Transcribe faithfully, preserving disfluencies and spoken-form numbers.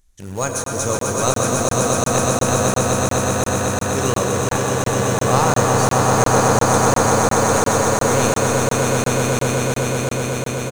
And once was over love little over lies.